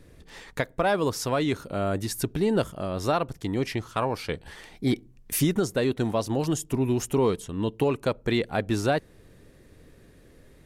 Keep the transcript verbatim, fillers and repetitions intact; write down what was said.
Как правило, в своих э, дисциплинах э, заработки не очень хорошие. И фитнес дает им возможность трудоустроиться, но только при обязательном